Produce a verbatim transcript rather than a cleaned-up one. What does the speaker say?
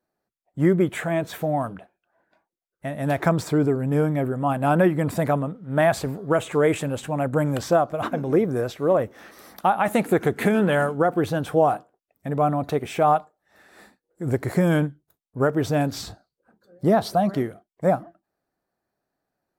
You be transformed. And, and that comes through the renewing of your mind. Now, I know you're going to think I'm a massive restorationist when I bring this up, but I believe this, really. I, I think the cocoon there represents what? Anybody want to take a shot? The cocoon represents, yes, thank you. Yeah.